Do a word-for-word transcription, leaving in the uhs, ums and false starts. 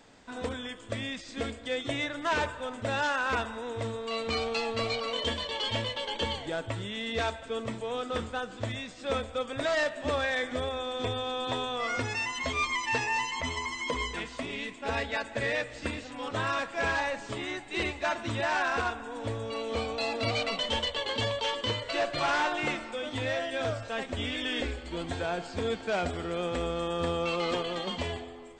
Μου λυπήσου και γύρνα κοντά μου, γιατί απ' τον πόνο θα σβήσω, το βλέπω εγώ. Εσύ θα γιατρέψεις μονάχα εσύ την καρδιά μου, και πάλι το γέλιο στα χείλη κοντά σου θα βρω.